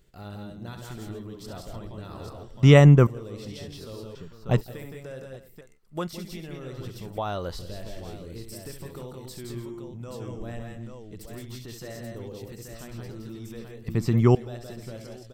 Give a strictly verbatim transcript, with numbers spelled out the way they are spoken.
And naturally, we'll reach that point now. The end of relationships. So I think that once you've been in a relationship for a while, especially, it's difficult to know when it's reached its end or if it's time to leave it. If it's in your best interest.